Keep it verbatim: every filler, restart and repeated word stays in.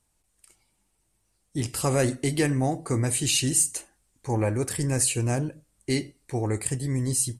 Il travaille également comme affichiste pour la Loterie nationale et pour le Crédit municipal.